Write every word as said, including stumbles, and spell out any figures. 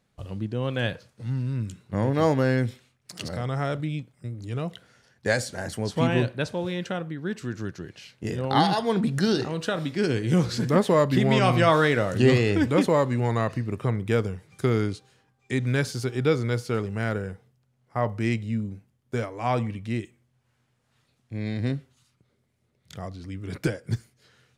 I don't be doing that. Mm-hmm. I don't know, man. That's right. kind of how it be, you know. That's that's what that's people. Why, that's why we ain't trying to be rich, rich, rich, rich. Yeah, you know I, I want to be good. I want to try to be good. You know what I'm saying? That's why I be keep wanting, me off y'all radar. Yeah, you know? That's why I be wanting our people to come together, because it necessary. It doesn't necessarily matter how big you they allow you to get. Mm-hmm. I'll just leave it at that.